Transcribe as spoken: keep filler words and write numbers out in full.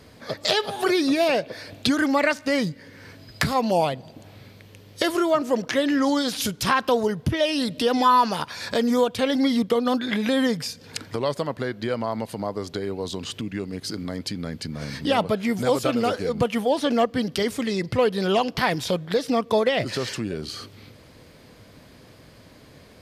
Every year during Mother's Day. Come on. Everyone from Glen Lewis to Tato will play Dear Mama, and you are telling me you don't know the lyrics. The last time I played Dear Mama for Mother's Day was on Studio Mix in nineteen ninety-nine. Yeah, never, but you've also not, but you've also not been gainfully employed in a long time, so let's not go there. It's just two years.